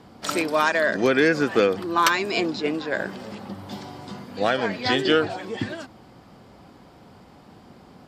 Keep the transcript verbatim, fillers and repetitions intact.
See water. What is it though? Lime and ginger. Lime and ginger?